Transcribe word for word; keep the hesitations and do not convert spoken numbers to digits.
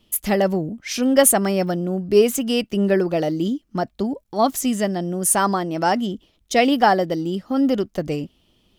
ಸ್ಥಳವು ಶೃಂಗ ಸಮಯವನ್ನು ಬೇಸಿಗೆ ತಿಂಗಳುಗಳಲ್ಲಿ ಮತ್ತು ಆಫ್-ಸೀಸನ್ ಅನ್ನು ಸಾಮಾನ್ಯವಾಗಿ ಚಳಿಗಾಲದಲ್ಲಿ ಹೊಂದಿರುತ್ತದೆ.